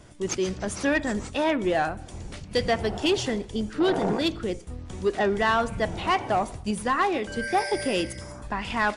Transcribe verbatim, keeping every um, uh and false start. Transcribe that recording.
within a certain area, the defecation, including liquid, would arouse the petals' desire to defecate by help